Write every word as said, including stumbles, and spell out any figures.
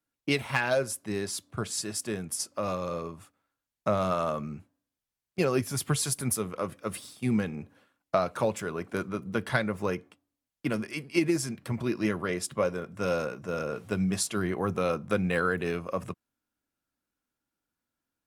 it has this persistence of, um, you know, like this persistence of of, of human uh, culture, like the, the the kind of like, you know, it, it isn't completely erased by the the the the mystery or the the narrative of the